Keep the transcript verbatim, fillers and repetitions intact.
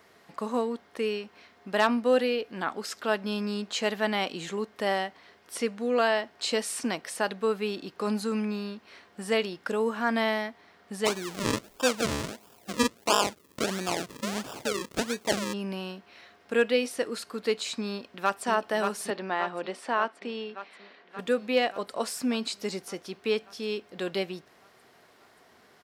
kohouty, brambory na uskladnění, červené i žluté, cibule, česnek sadbový i konzumní, zelí krouhané, zelí hlubkové, řepa, temnou směsi, vitamíny. Prodej se uskuteční dvacátého sedmého desátého v době od osm čtyřicet pět do devět.